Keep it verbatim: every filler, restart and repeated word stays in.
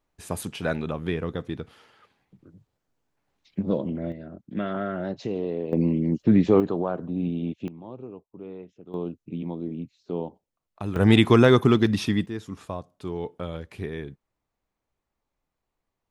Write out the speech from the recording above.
sta succedendo davvero, capito? Madonna mia. Ma cioè, mh, tu di solito guardi film horror oppure è stato il primo che hai visto? Allora, mi ricollego a quello che dicevi te sul fatto eh, che